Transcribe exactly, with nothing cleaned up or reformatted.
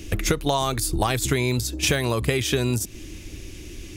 like trip logs, live streams, sharing locations,